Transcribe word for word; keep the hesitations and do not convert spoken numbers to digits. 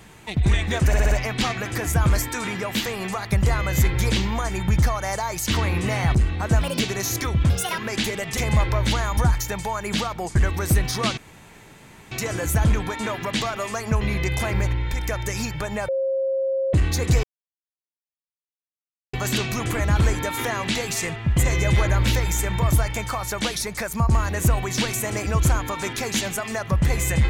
Never in public cause I'm a studio fiend. Rocking diamonds and getting money, we call that ice cream now. I love to give it a scoop, make it a came up around Roxton, Barney Rubble, murderers and drug dealers. I knew it, no rebuttal, ain't no need to claim it. Picked up the heat but never J K us the blueprint, I laid the foundation. Tell you what I'm facing, boss like incarceration. Cause my mind is always racing, ain't no time for vacations, I'm never pacing.